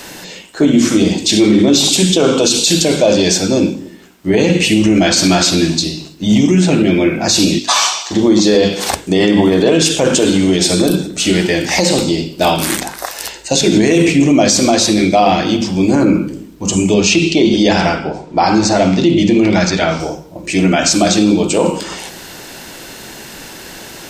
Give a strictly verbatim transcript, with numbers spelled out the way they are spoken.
그 이후에 지금 읽은 십칠 절부터 십칠 절까지에서는 왜 비유를 말씀하시는지 이유를 설명을 하십니다. 그리고 이제 내일 보게 될 십팔 절 이후에서는 비유에 대한 해석이 나옵니다. 사실 왜 비유를 말씀하시는가 이 부분은 뭐 좀 더 쉽게 이해하라고 많은 사람들이 믿음을 가지라고 비유를 말씀하시는 거죠.